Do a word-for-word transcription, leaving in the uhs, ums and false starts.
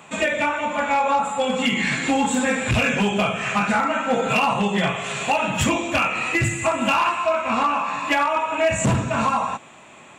के कानों तक आवाज पहुंची तो उसने खड़े होकर अचानक वो खड़ा हो गया और झुककर इस अंदाज पर कहा कि आपने सब कहा।